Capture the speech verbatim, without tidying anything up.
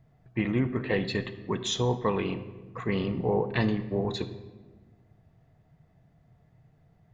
Be lubricated with Sorbolene cream or any water